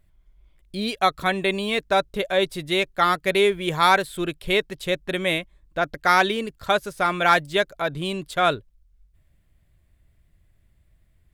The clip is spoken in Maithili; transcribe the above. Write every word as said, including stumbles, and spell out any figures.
ई अखण्डनीय तथ्य अछि जे कांकरे विहार सुरखेत क्षेत्रमे तत्कालीन खश साम्राज्यक अधीन छल।